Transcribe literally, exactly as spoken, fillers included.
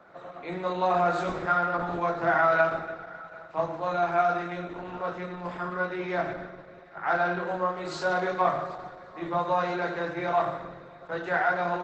إن الله سبحانه وتعالى فضل هذه الأمة المحمدية على الأمم السابقة بفضائل كثيرة، فجعلها